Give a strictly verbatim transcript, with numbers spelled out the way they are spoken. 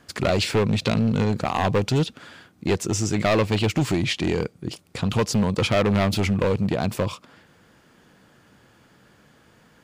gleichförmig dann äh, gearbeitet. Jetzt ist es egal, auf welcher Stufe ich stehe. Ich kann trotzdem eine Unterscheidung haben zwischen Leuten, die einfach